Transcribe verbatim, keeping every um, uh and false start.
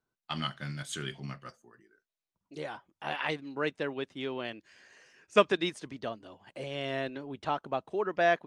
I'm not going to necessarily hold my breath for it either. Yeah, I, I'm right there with you. And something needs to be done, though. And we talk about quarterback.